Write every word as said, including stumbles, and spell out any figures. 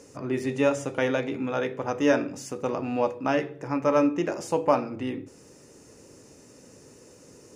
Lizzie sekali lagi menarik perhatian setelah memuat naik ke hantaran tidak sopan di